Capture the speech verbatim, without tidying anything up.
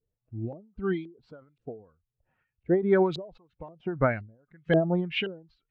one three seven four. Tradio is also sponsored by American Family Insurance